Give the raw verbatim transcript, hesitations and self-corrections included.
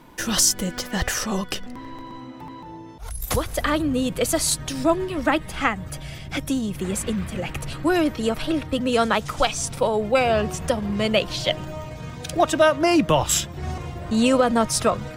trusted that frog. What I need is a strong right hand, a devious intellect, worthy of helping me on my quest for world domination. What about me, boss? You are not strong.